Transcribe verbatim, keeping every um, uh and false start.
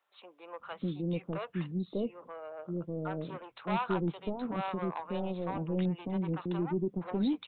C'est une démocratie, une démocratie du peuple, du peuple sur, euh, sur euh, un territoire, un territoire, un territoire en réunissant de tous les départements.